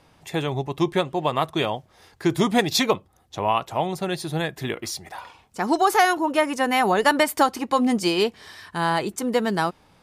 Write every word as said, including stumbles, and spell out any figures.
최종 후보 두 편 뽑아놨고요. 그 두 편이 지금 저와 정선혜 씨 손에 들려 있습니다. 자, 후보 사연 공개하기 전에 월간 베스트 어떻게 뽑는지 아, 이쯤 되면 나올